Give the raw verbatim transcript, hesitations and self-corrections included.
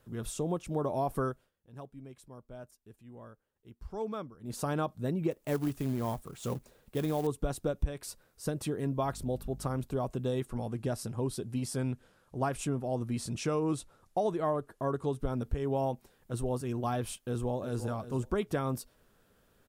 We have so much more to offer and help you make smart bets. If you are a pro member and you sign up, then you get everything we offer. So getting all those best bet picks sent to your inbox multiple times throughout the day from all the guests and hosts at VSiN, a live stream of all the VSiN shows, all the articles behind the paywall, as well as a live, as well as, as, well uh, as those well. breakdowns